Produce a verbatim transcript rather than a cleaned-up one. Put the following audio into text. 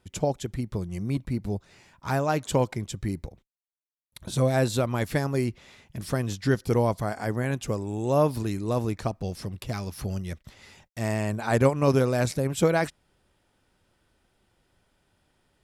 you talk to people and you meet people. I like talking to people. So as uh, my family and friends drifted off, I, I ran into a lovely, lovely couple from California. And I don't know their last name, so it actually